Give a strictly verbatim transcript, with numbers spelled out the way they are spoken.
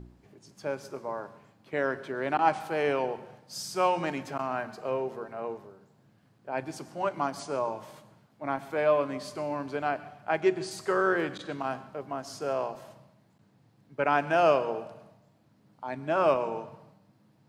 It's a test of our character. And I fail so many times over and over. I disappoint myself when I fail in these storms, and I, I get discouraged in my, of myself. But I know, I know